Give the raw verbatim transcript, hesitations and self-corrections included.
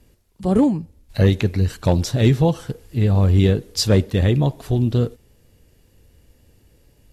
Warum? Eigentlich ganz einfach. Ich habe hier eine zweite Heimat gefunden.